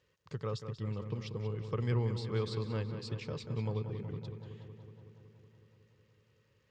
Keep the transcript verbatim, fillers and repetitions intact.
как раз таки именно в том, что мы формируем свое сознание сейчас, мы молодые люди.